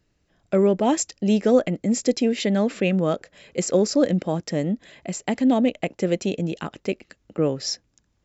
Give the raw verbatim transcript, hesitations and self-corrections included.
A robust legal and institutional framework is also important as economic activity in the Arctic grows